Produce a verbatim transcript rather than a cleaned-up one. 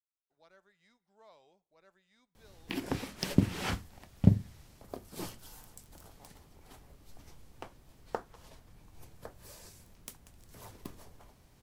whatever you grow, whatever you build.